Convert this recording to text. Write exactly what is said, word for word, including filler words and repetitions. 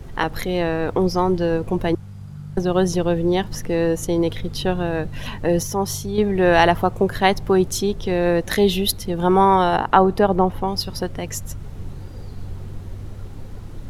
Après, heu, onze ans de compagnie, très heureuse d'y revenir parce que c'est une écriture, heu heu, sensible, heu, à la fois concrète, poétique, heu, très juste et vraiment, heu, à hauteur d'enfant sur ce texte.